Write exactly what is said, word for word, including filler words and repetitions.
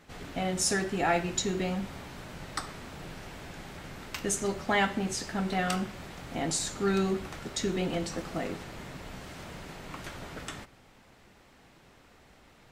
and insert the I V tubing. This little clamp needs to come down and screw the tubing into the clave.